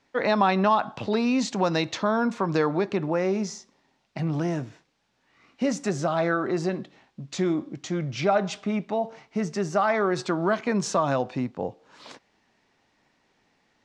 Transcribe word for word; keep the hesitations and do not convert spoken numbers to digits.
Am I not pleased when they turn from their wicked ways and live? His desire isn't to, to judge people. His desire is to reconcile people.